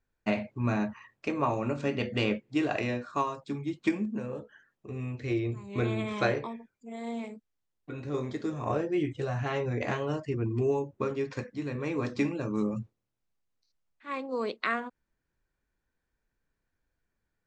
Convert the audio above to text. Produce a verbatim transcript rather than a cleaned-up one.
Hạt mà cái màu nó phải đẹp đẹp với lại, à, kho chung với trứng nữa. Ừm, thì mình À, phải ô kê. bình thường cho tui hỏi ví dụ như là hai người ăn á thì mình mua bao nhiêu thịt với lại mấy quả trứng là vừa? Hai người ăn